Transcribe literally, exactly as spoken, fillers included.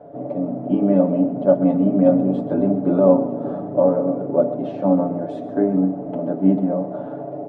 You can email me, drop me an email, use the link below or what is shown on your screen on the video.